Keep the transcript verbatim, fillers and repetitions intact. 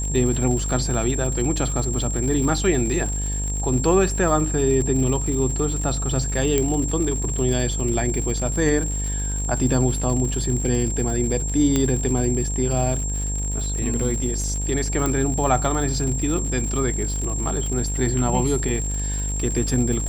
de rebuscarse la vida. Hay muchas cosas que puedes aprender, y más hoy en día. Con todo este avance tecnológico, todas estas cosas que hay, hay un montón de oportunidades online que puedes hacer. A ti te ha gustado mucho siempre el tema de invertir, el tema de investigar. No sé, yo creo que tienes, tienes que mantener un poco la calma en ese sentido, dentro de que es normal, es un estrés y un agobio que, que te echen del,